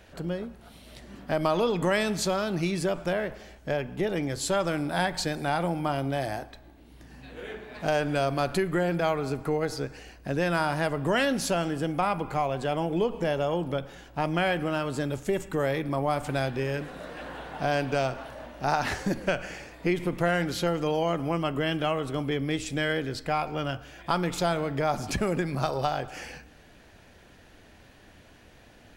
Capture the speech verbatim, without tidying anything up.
to me. And my little grandson, he's up there uh, getting a southern accent, and I don't mind that. And uh, my two granddaughters, of course. Uh, and then I have a grandson who's in Bible college. I don't look that old, but I married when I was in the fifth grade. My wife and I did. And uh, I, he's preparing to serve the Lord. And one of my granddaughters is going to be a missionary to Scotland. I, I'm excited what God's doing in my life.